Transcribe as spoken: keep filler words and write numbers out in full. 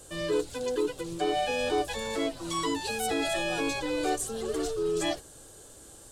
Idź sobie zobaczyć.